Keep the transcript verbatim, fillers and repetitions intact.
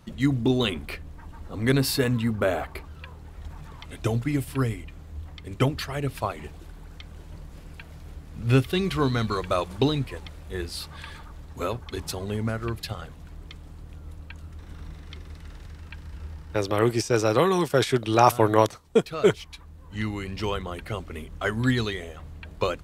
You blink, I'm gonna send you back. Now don't be afraid, and don't try to fight it. The thing to remember about blinking is, well, it's only a matter of time. As Maruki says, I don't know if I should laugh or not. Touched. You enjoy my company. I really am. But